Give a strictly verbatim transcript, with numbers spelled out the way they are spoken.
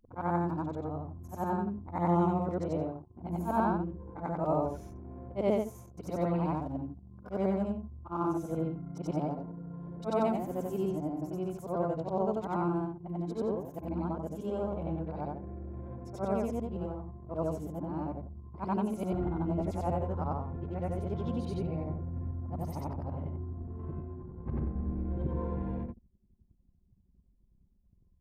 are number some are number two, and some are both. This is where we have them, clearly, honestly, together. Join us this season as we explore the toll of trauma and the tools that can help us heal and recover. Stories that heal, voices that matter. Coming soon on the other side of the call, because if it keeps you here, let's talk about it.